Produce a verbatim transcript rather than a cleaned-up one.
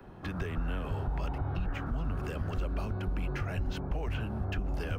did they know but each one of them was about to be transported to their